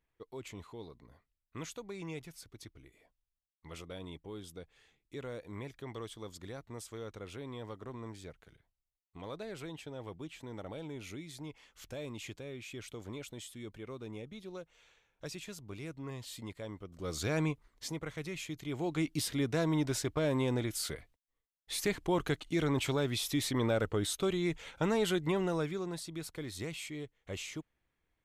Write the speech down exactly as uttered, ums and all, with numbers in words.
Очень холодно, но чтобы и не одеться потеплее. В ожидании поезда Ира мельком бросила взгляд на свое отражение в огромном зеркале. Молодая женщина в обычной нормальной жизни, втайне считающая, что внешностью ее природа не обидела, а сейчас бледная, с синяками под глазами, с непроходящей тревогой и следами недосыпания на лице. С тех пор, как Ира начала вести семинары по истории, она ежедневно ловила на себе скользящее, ощупывающее